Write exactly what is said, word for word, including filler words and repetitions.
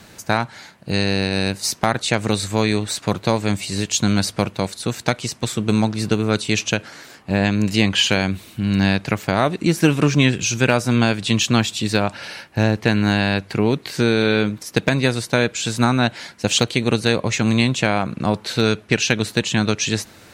wsparcia w rozwoju sportowym, fizycznym sportowców. W taki sposób by mogli zdobywać jeszcze większe trofea. Jest również wyrazem wdzięczności za ten trud. Stypendia zostały przyznane za wszelkiego rodzaju osiągnięcia od pierwszego stycznia do trzydziestego